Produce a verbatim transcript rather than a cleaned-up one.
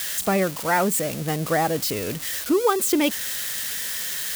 inspire grousing than gratitude. Who wants to make